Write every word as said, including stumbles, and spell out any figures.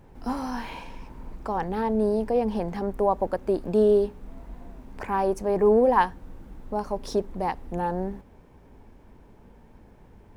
โอ้ยก่อนหน้านี้ก็ยังเห็นทำตัวปกติดีใครจะไปรู้ล่ะว่าเขาคิดแบบนั้น